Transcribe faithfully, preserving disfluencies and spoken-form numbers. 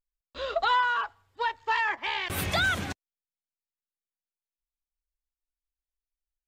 Ah! Wet fire hand! Stop!